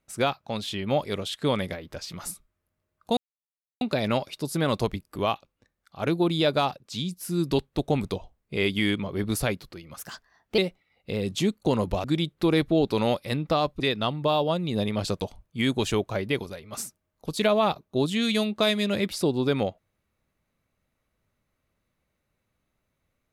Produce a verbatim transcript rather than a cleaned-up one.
ますが、今週もよろしくお願いいたします。今回の一つ目のトピックは、アルゴリアが ジーツードットコム という、まあ、ウェブサイトといいますか。で、えー、じゅっこのバグリッドレポートのエンタープでナンバーワンになりましたというご紹介でございます。こちらはごじゅうよんかいめのエピソードでも